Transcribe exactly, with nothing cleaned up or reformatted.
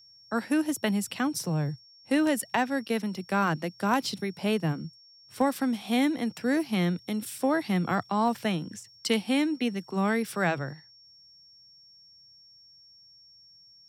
Or who has been his counselor? Who has ever given to God that God should repay them? For from him and through him and for him are all things. To him be the glory forever.